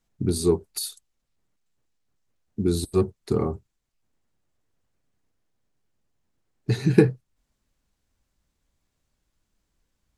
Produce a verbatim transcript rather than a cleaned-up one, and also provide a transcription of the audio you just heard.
بالظبط. بالظبط اه.